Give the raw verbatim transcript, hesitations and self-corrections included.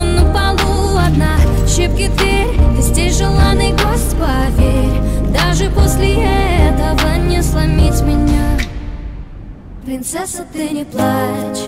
на полу одна, щепки дверь, ты здесь желанный гость, поверь. Даже после этого не сломить меня. Принцесса, ты не плачь.